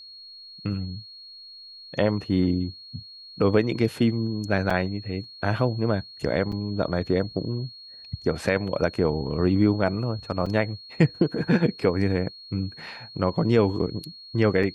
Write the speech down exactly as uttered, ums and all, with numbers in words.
Ừ. Em thì đối với những cái phim dài dài như thế, à không, nhưng mà kiểu em dạo này thì em cũng kiểu xem gọi là kiểu review ngắn thôi cho nó nhanh kiểu như thế. Ừ. Nó có nhiều nhiều cái